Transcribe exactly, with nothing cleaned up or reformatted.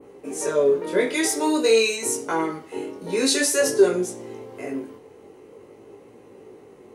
So drink your smoothies, um, use your systems, and